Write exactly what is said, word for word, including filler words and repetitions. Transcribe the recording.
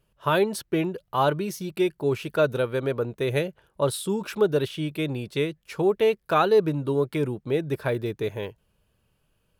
हाइंट्स पिंड आरबीसी के कोशिका द्रव्य में बनते हैं और सूक्ष्मदर्शी के नीचे छोटे काले बिंदुओं के रूप में दिखाई देते हैं।